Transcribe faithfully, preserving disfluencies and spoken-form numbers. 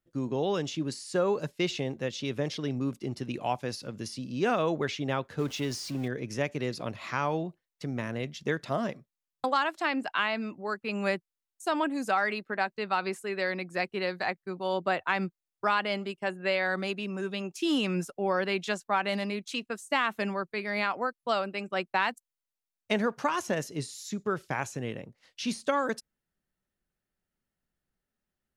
Google, and she was so efficient that she eventually moved into the office of the C E O, where she now coaches senior executives on how to manage their time. A lot of times I'm working with someone who's already productive. Obviously, they're an executive at Google, but I'm brought in because they're maybe moving teams, or they just brought in a new chief of staff and we're figuring out workflow and things like that. And her process is super fascinating. She starts